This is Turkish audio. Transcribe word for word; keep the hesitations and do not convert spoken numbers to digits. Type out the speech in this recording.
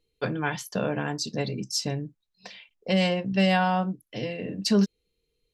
üniversite öğrencileri için e, veya e,